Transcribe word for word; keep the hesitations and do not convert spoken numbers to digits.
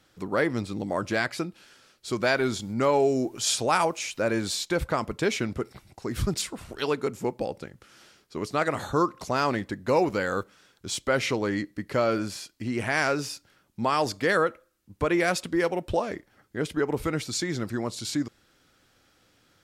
the Ravens and Lamar Jackson. So that is no slouch. That is stiff competition, but Cleveland's a really good football team. So it's not going to hurt Clowney to go there, especially because he has Myles Garrett, but he has to be able to play. He has to be able to finish the season if he wants to see the